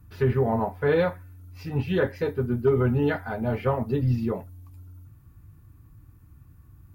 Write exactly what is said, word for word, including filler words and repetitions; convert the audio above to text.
Séjour en enfer, Shinji accepte de devenir un agent d'Elysion.